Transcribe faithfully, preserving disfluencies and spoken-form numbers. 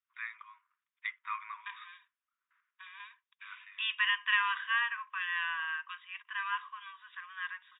Tengo. TikTok no uso. Uh-huh. ¿Y para trabajar o para conseguir trabajo no usas alguna red social?